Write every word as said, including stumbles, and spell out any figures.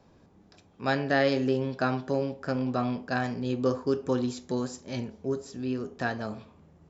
Mandai Link, Kampong Kembangan Neighbourhood Police Post and Woodsville Tunnel